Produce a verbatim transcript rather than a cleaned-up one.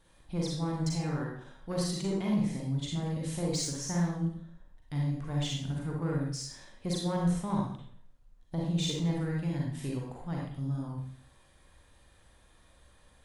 His one terror was to do anything which might efface the sound and impression of her words, his one thought, that he should never again feel quite alone.